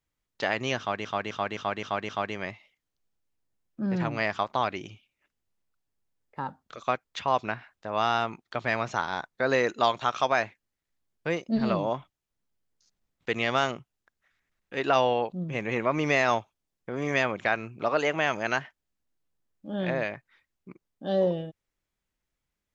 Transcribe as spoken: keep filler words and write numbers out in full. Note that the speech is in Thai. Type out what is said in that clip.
จะไอ้นี่กับเขาดีเขาดีเขาดีเขาดีเขาดีเขาดีไหมอืมจะทำไงกับเขาต่อดีครับก็ก็ชอบนะแต่ว่ากาแฟภาษาก็เลยลองทักเข้าไปเฮ้ยอืมฮัลโหลเป็นไงบ้างเฮ้ยเราอืมเห็นเห็นว่ามีแมวเห็นว่ามีแมวเหมือนกันเราก็เลี้ยงแมวเหมือนกันนะอืเออมเออ